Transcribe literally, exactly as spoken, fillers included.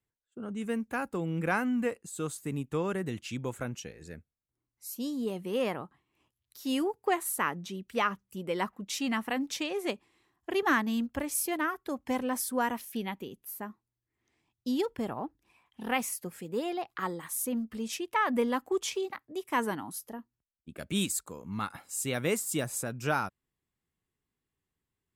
sono diventato un grande sostenitore del cibo francese. Sì, è vero. Chiunque assaggi i piatti della cucina francese rimane impressionato per la sua raffinatezza. Io però resto fedele alla semplicità della cucina di casa nostra. Ti capisco, ma se avessi assaggiato